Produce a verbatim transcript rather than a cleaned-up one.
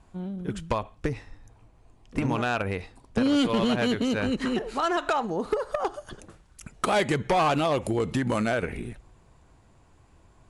mm. yksi pappi, Timo mm. Närhi. Tervetuloa lähetykseen. Vanha kamu. Kaiken pahan alku on Timo Närhi.